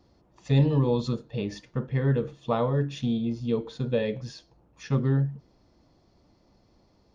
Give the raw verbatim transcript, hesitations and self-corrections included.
Thin rolls of paste prepared of flour, cheese, yolks of eggs, sugar.